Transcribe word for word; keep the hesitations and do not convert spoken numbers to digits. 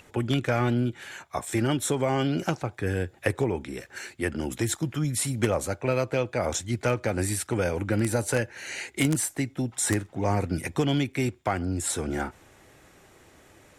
podnikání a financování a také ekologie. Jednou z diskutujících byla zakladatelka a ředitelka neziskové organizace Institut cirkulární ekonomiky paní Soňa